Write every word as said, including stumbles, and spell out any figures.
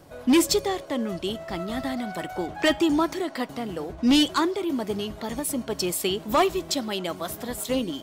నిశ్చితార్థం నుండి కన్యాదానం వరకు ప్రతి మధుర ఘట్టంలో మీ అందరి మదిని పరవశింపజేసే వైవిధ్యమైన వస్త్ర శ్రేణి